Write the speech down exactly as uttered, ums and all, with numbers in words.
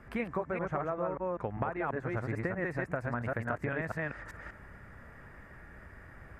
Aquí en COPE hemos hablado con varios de sus asistentes a estas manifestaciones en